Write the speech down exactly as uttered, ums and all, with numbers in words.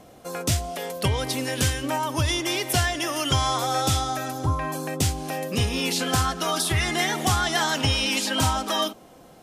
多情的人啊，为你在流浪，你是那朵雪莲花呀，你是那朵。